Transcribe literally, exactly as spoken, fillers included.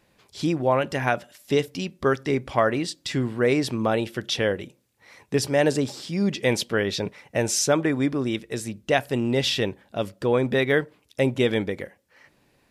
He wanted to have fifty birthday parties to raise money for charity. This man is a huge inspiration and somebody we believe is the definition of going bigger and giving bigger.